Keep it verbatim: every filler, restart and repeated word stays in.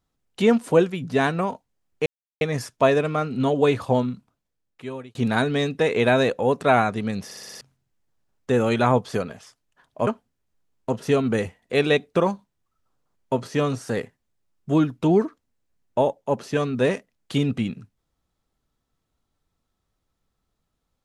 ¿Quién fue el villano en Spider-Man No Way Home que originalmente era de otra dimensión? Te doy las opciones. Op- Opción B, Electro. Opción C, Vulture. O opción D, Kingpin.